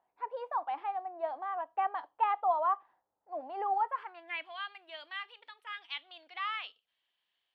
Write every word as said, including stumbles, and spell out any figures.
ถ้าพี่ส่งไปให้แล้วมันเยอะมากแล้วแกมาแก้ตัวว่าหนูไม่รู้ว่าจะทำยังไงเพราะว่ามันเยอะมากพี่ไม่ต้องจ้างแอดมินก็ได้